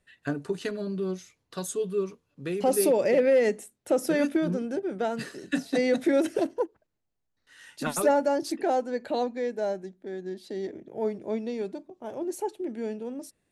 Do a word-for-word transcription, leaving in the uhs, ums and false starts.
Yani Pokemon'dur, Taso'dur, Taso, Beyblade'dir. evet. Taso Evet, bu- yapıyordun değil mi? Ben şey yapıyordum. ya Cipslerden çıkardı ve kavga ederdik böyle şey oyun oynuyorduk. Ay, o ne saçma bir oyundu. Onu nasıl